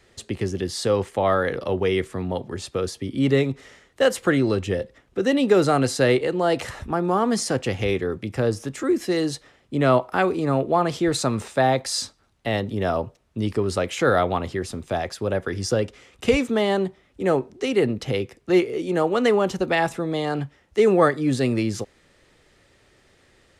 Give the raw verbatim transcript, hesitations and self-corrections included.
because it is so far away from what we're supposed to be eating. That's pretty legit. But then he goes on to say, and like, my mom is such a hater because the truth is, you know, I, you know, want to hear some facts. And, you know, Nico was like, sure, I want to hear some facts, whatever. He's like, caveman, you know, they didn't take, they, you know, when they went to the bathroom, man, they weren't using these